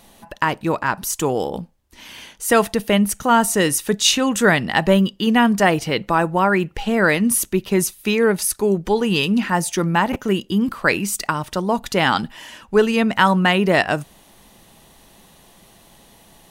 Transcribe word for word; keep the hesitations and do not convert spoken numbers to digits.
at your app store. Self-defense classes for children are being inundated by worried parents because fear of school bullying has dramatically increased after lockdown. William Almeida of